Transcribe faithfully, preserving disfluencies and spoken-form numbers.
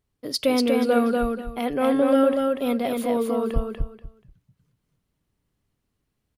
Standard load, load, at normal load, and at full load.